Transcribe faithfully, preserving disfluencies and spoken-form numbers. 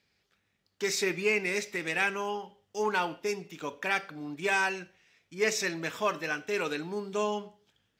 que se viene este verano un auténtico crack mundial y es el mejor delantero del mundo,